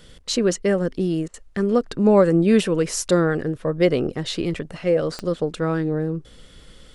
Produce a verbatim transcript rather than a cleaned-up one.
She was ill at ease, and looked more than usually stern and forbidding as she entered the Hales' little drawing-room.